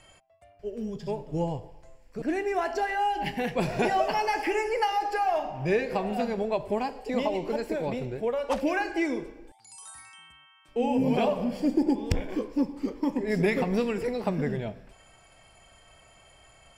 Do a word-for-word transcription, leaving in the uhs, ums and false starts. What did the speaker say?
오, 오, 와. 그 그래미 왔죠요? 엄마 나 그래미 나왔죠? 내 감성에 뭔가 보라띠우 하고 끝냈을 것 같은데. 보라... 어 보라띠우. 오 뭐야? 내 감성을 생각하면 돼 그냥.